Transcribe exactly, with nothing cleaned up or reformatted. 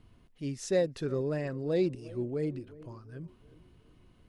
He said to the landlady who waited upon him,